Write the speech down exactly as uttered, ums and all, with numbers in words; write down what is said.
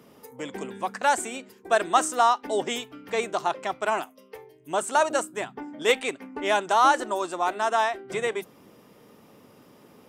ਬਿਲਕੁਲ ਵੱਖਰਾ ਸੀ ਪਰ ਮਸਲਾ ਉਹੀ ਕਈ ਦਹਾਕਿਆਂ ਪੁਰਾਣਾ। ਮਸਲਾ ਵੀ ਦੱਸਦੇ ਹਾਂ, ਲੇਕਿਨ ਇਹ ਅੰਦਾਜ਼ ਨੌਜਵਾਨਾਂ ਦਾ ਹੈ ਜਿਹਦੇ ਵਿੱਚ